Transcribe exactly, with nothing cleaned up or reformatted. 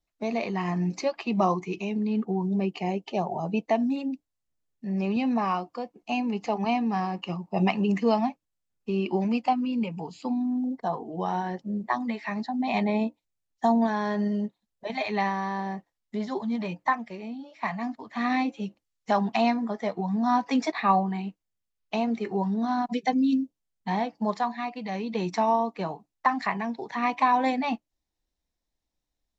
Với lại là trước khi bầu thì em nên uống mấy cái kiểu ờ, vitamin. Nếu như mà cơ em với chồng em mà kiểu khỏe mạnh bình thường ấy thì uống vitamin để bổ sung kiểu ờ, tăng đề kháng cho mẹ này. Xong là với lại là ví dụ như để tăng cái khả năng thụ thai thì chồng em có thể uống ờ, tinh chất hàu này, em thì uống ờ, vitamin. Đấy, một trong hai cái đấy để cho kiểu tăng khả năng thụ thai cao lên này.